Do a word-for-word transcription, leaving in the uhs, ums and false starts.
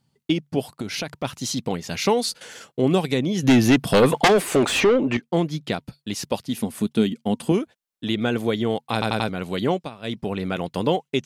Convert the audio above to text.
Et pour que chaque participant ait sa chance, on organise des épreuves en fonction du handicap. Les sportifs en fauteuil entre eux, les malvoyants à malvoyants, pareil pour les malentendants, et